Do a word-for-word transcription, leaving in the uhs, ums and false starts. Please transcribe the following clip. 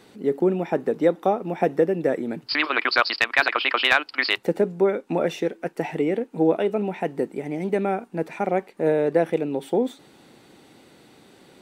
يكون محدد، يبقى محددا دائما. تتبع مؤشر التحرير هو أيضا محدد، يعني عندما نتحرك داخل النصوص